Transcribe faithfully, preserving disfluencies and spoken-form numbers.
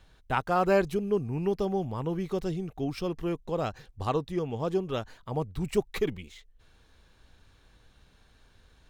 টাকা আদায়ের জন্য ন্যূনতম মানবিকতাহীন কৌশল প্রয়োগ করা ভারতীয় মহাজনরা আমার দু'চক্ষের বিষ।